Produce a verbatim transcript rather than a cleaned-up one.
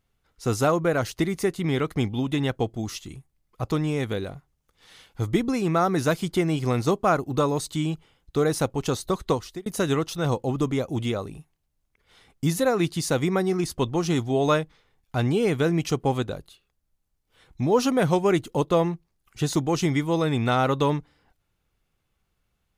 sa zaoberá štyridsiatimi rokmi blúdenia po púšti. A to nie je veľa. V Biblii máme zachytených len zo pár udalostí, ktoré sa počas tohto štyridsaťročného obdobia udiali. Izraeliti sa vymanili spod Božej vôle a nie je veľmi čo povedať. Môžeme hovoriť o tom, že sú Božím vyvoleným národom